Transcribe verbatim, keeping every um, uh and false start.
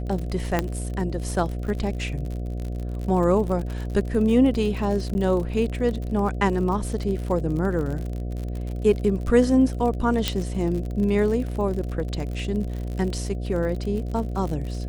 of defense and of self-protection. Moreover, the community has no hatred nor animosity for the murderer. It imprisons or punishes him merely for the protection and security of others.